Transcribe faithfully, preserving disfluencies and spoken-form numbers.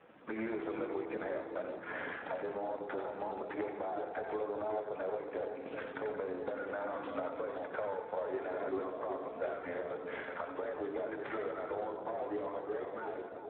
We use them and we can help. And I didn't want to, a moment to go by, take a little nap, and they waked up and told me it's better now. It's not a place to call for you. And I had a little problem down here, but I'm glad we got it through, and I don't want to bother you on a great night.